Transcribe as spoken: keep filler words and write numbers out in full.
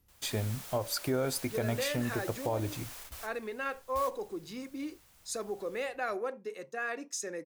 obscures the connection to topology. Arminat o ko ko jibi sabu ko meɗa wadde e tarik Senegal.